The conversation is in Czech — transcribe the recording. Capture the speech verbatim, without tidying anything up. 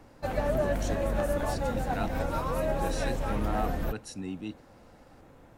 Před deset tona vůbec největší.